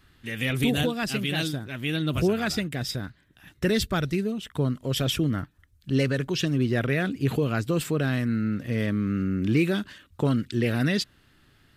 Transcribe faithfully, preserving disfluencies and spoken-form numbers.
Desde al final, Tú juegas al en final, casa. Al final no pasa juegas nada. en casa tres partidos con Osasuna, Leverkusen y Villarreal y juegas dos fuera en, en Liga con Leganés